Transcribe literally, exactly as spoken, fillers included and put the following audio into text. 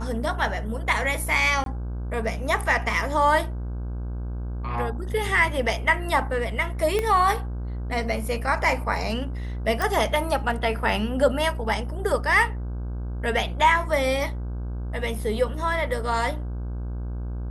hình thức mà bạn muốn tạo ra sao, rồi bạn nhấp vào tạo thôi. Rồi À, bước thứ hai thì bạn đăng nhập và bạn đăng ký thôi. Là bạn sẽ có tài khoản, bạn có thể đăng nhập bằng tài khoản Gmail của bạn cũng được á. Rồi bạn download về, rồi bạn sử dụng thôi là được rồi.